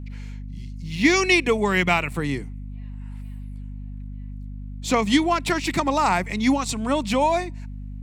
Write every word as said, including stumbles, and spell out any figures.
You need to worry about it for you. So if you want church to come alive and you want some real joy,